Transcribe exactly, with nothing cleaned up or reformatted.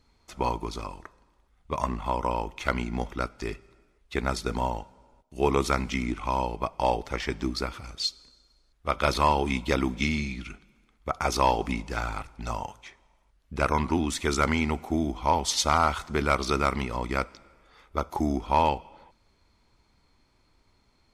واگذار و آنها را کمی مهلت ده که نزد ما غل و زنجیرها و آتش دوزخ است و غذایی گلوگیر و عذابی دردناک. در آن روز که زمین و کوه ها سخت به لرزه در می آید و کوه ها